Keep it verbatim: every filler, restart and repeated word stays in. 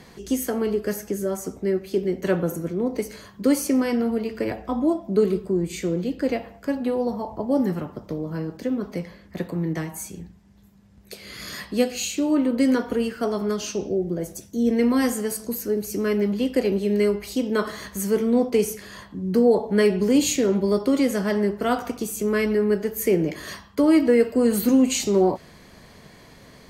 який саме лікарський засіб необхідний, треба звернутися до сімейного лікаря або до лікуючого лікаря, кардіолога або невропатолога і отримати рекомендації. Якщо людина приїхала в нашу область і не має зв'язку з своїм сімейним лікарем, їм необхідно звернутися до найближчої амбулаторії загальної практики сімейної медицини, той, до якої зручно